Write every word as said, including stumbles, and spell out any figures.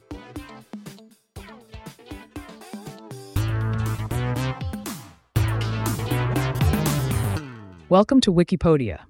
Welcome to Wikipedia.